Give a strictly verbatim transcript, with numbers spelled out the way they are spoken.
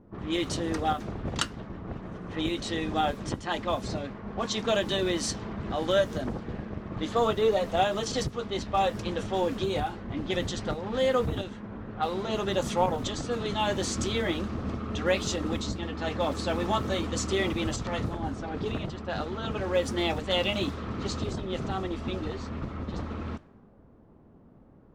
for you to uh, for you to uh, to take off. So what you've got to do is alert them. Before we do that though, let's just put this boat into forward gear and give it just a little bit of a little bit of throttle, just so we know the steering direction which is going to take off. So we want the, the steering to be in a straight line. So we're giving it just a, a little bit of revs now without any, just using your thumb and your fingers.